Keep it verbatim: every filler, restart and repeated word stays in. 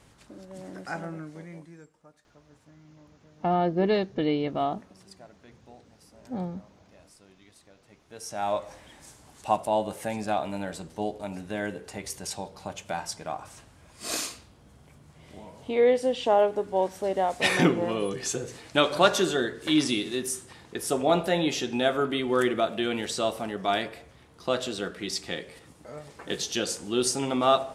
I don't know, we didn't do the clutch cover thing or whatever. 아, 그래, 브레이바. It's got a big bolt in the center. 어. Yeah, so you just gotta take this out, pop all the things out, and then there's a bolt under there that takes this whole clutch basket off. Here is a shot of the bolts laid out by number. Whoa, he says. No, clutches are easy. It's it's the one thing you should never be worried about doing yourself on your bike. Clutches are a piece of cake. It's just loosening them up,